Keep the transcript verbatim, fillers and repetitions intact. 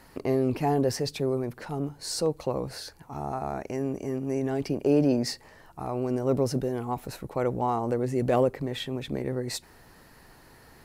In Canada's history, when we've come so close, uh, in, in the nineteen eighties, uh, when the Liberals had been in office for quite a while, there was the Abella Commission, which made a very